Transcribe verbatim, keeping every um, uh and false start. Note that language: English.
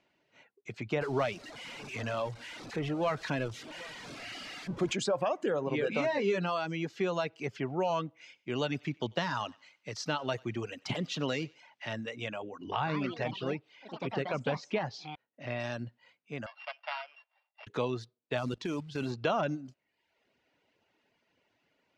if you get it right, you know, because you are kind of... You put yourself out there a little bit. Yeah, you know, I mean, you feel like if you're wrong, you're letting people down. It's not like we do it intentionally and, you know, we're lying intentionally. We take our best guess. And, you know, sometimes it goes down the tubes and is done.